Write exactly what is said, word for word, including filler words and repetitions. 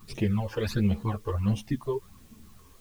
que no ofrecen mejor pronóstico